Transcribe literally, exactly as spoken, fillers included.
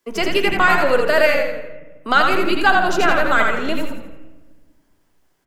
तेंचेर कितें पांय दवरता रे? मागीर विकप कशी हांवें मांडिल्ली